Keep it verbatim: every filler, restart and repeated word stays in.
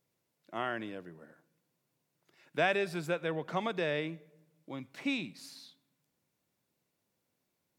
Irony everywhere. That is, is that there will come a day when peace